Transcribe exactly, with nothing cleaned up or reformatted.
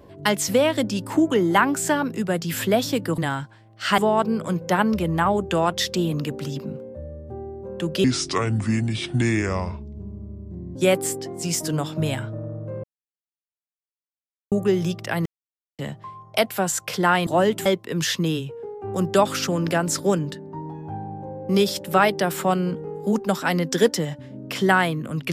als wäre die Kugel langsam über die Fläche geworden und dann genau dort stehen geblieben. Du gehst ein wenig näher. Jetzt siehst du noch mehr. Die Kugel liegt eine etwas klein, rollt halb im Schnee und doch schon ganz rund. Nicht weit davon ruht noch eine dritte, klein und